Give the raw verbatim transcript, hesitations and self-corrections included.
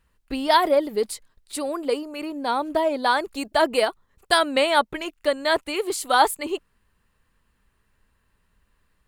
P R L ਵਿੱਚ ਚੋਣ ਲਈ ਮੇਰੇ ਨਾਮ ਦਾ ਐਲਾਨ ਕੀਤਾ ਗਿਆ ਤਾਂ ਮੈਂ ਆਪਣੇ ਕੰਨਾਂ 'ਤੇ ਵਿਸ਼ਵਾਸ ਨਹੀਂ